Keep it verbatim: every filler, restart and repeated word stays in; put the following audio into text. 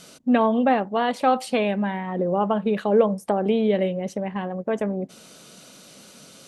น้องแบบว่าชอบแชร์มาหรือว่าบางทีเขาลงสตอรี่อะไรอย่างเงี้ยใช่ไหมคะแล้วมันก็จะมี